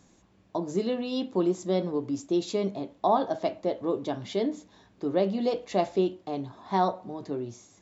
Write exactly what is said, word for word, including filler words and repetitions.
auxiliary policemen will be stationed at all affected road junctions to regulate traffic and help motorists